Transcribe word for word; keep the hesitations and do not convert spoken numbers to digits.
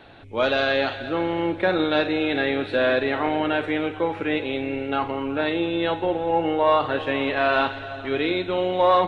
ولا يحزنك الذين يسارعون في الكفر إنهم لن يضروا الله شيئا يريد الله